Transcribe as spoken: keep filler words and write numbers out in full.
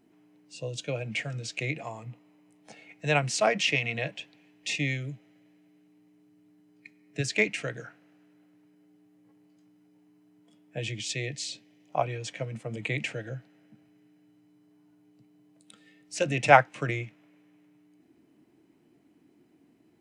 So let's go ahead and turn this gate on. And then I'm side chaining it to this gate trigger. As you can see, its audio is coming from the gate trigger. Set the attack pretty